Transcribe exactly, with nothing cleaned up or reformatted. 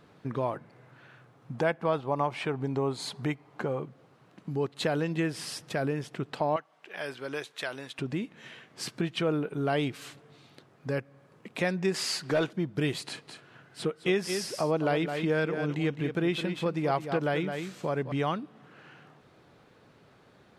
God. That was one of Sri Aurobindo's big uh, both challenges, challenge to thought as well as challenge to the spiritual life. That can this gulf be bridged? So, so is, is our, our life, life here, here only a preparation, preparation for the afterlife, afterlife or a beyond?